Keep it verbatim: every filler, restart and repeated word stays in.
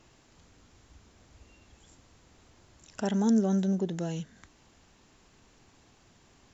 кармен лондон гудбай